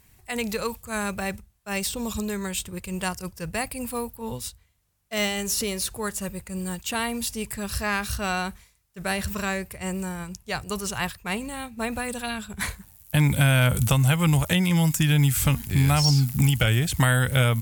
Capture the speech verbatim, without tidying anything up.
En ik doe ook uh, bij, bij sommige nummers doe ik inderdaad ook de backing vocals. En sinds kort heb ik een uh, chimes die ik uh, graag uh, erbij gebruik. En uh, ja, dat is eigenlijk mijn, uh, mijn bijdrage. En uh, dan hebben we nog één iemand die er niet van, yes. vanavond niet bij is. Maar uh,